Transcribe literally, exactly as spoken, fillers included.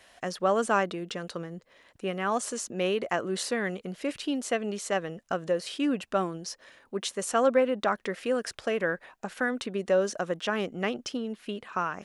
as well as I do, gentlemen, the analysis made at Lucerne in fifteen seventy-seven of those huge bones, which the celebrated Doctor Felix Plater affirmed to be those of a giant nineteen feet high.